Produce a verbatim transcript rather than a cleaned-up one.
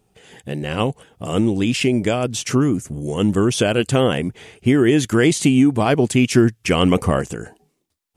And now, unleashing God's truth one verse at a time, here is Grace to You Bible teacher John MacArthur.